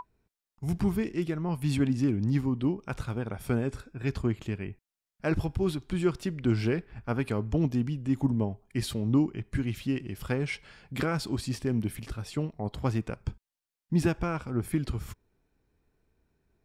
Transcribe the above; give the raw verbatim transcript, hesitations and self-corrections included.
Vous pouvez également visualiser le niveau d'eau à travers la fenêtre rétroéclairée. Elle propose plusieurs types de jets avec un bon débit d'écoulement et son eau est purifiée et fraîche grâce au système de filtration en trois étapes. Mis à part le filtre